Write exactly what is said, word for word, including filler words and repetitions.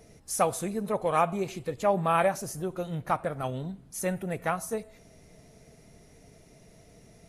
s-au suit într-o corabie și treceau marea să se ducă în Capernaum, se întunecase